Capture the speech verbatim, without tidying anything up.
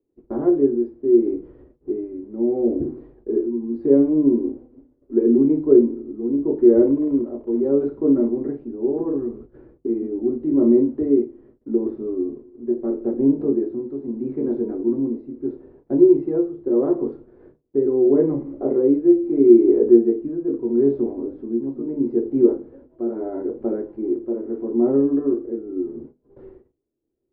tales, este, eh, no eh, sean el único, lo único que han apoyado es con algún regidor. Eh, últimamente los uh, departamentos de asuntos indígenas en algunos municipios han iniciado sus trabajos, pero bueno, a raíz de que desde aquí, desde el Congreso, subimos una iniciativa para, para, que, para reformar el,